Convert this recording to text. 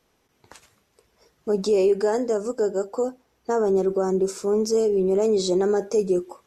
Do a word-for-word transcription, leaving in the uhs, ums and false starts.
Mu gihe Uganda yavugaga ko nta Banyarwanda ifunze binyuranyije n'amategeko